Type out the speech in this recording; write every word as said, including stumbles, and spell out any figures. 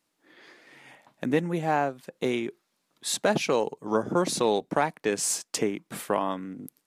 And then we have a special rehearsal practice tape from